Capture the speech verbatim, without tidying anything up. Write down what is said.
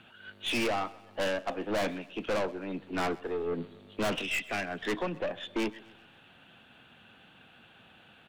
sia eh, a Betlemme, però ovviamente in altre, in altre città, in altri contesti.